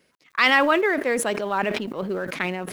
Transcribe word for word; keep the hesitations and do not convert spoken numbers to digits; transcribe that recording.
And I wonder if there's like a lot of people who are kind of